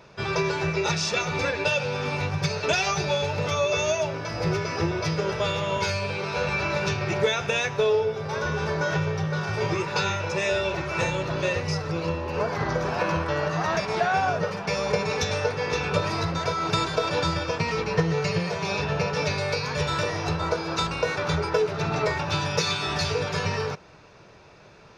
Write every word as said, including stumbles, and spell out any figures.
I shall remember, no, won't grow old. Come on, he grabbed that gold. We hightailed it down to Mexico.